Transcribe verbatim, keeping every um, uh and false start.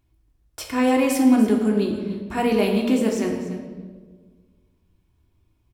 थिखायारि सोमोन्दोफोरनि फारिलाइनि गेजेरजों